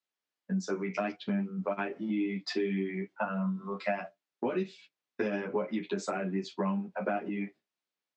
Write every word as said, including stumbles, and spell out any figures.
And so we'd like to invite you to um, look at what if the, what you've decided is wrong about you